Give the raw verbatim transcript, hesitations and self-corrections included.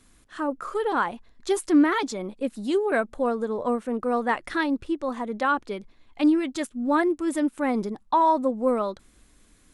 How could I? Just imagine if you were a poor little orphan girl that kind people had adopted, and you were just one bosom friend in all the world.